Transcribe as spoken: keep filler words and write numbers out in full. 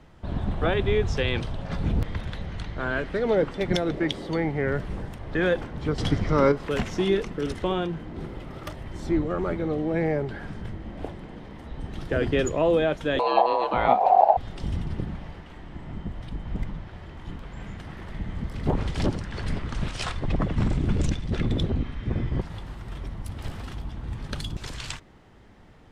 Right, dude? Same. Alright, I think I'm going to take another big swing here. Do it. Just because. Let's see it for the fun. Let's see, where am I going to land? Gotta get all the way out to that. Wow.